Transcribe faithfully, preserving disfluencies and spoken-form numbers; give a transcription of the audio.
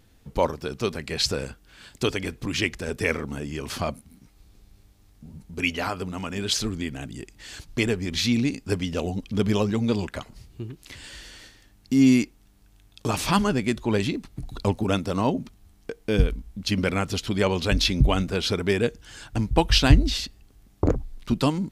porta tot, aquesta, tot aquest projecte a terme i el fa brillar d'una manera extraordinària. Pere Virgili de, de Vilallonga del Camp. Mm-hmm. I la fama d'aquest col·legi, el quaranta-nou, eh, Gimbernat estudiava als anys cinquanta a Cervera, en pocs anys tothom